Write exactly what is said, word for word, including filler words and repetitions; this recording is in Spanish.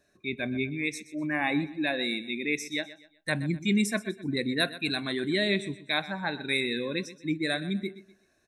que también es una isla de, de Grecia, también tiene esa peculiaridad que la mayoría de sus casas alrededores literalmente